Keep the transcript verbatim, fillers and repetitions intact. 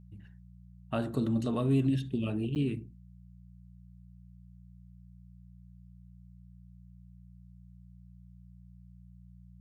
आजकल तो मतलब अवेयरनेस तो आ गई है।